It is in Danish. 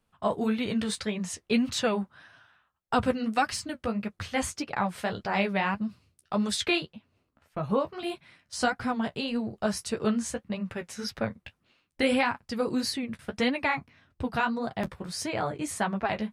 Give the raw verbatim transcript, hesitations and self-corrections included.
og olieindustriens indtog, og på den voksende bunke plastikaffald, der er i verden. Og måske, forhåbentlig, så kommer E U også til undsætning på et tidspunkt. Det her, det var Udsyn for denne gang. Programmet er produceret i samarbejde